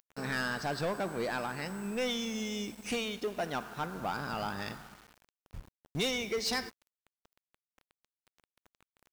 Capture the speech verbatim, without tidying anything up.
hà sa số các vị A La Hán nghi khi chúng ta nhập thánh quả A La Hán, nghi cái sắc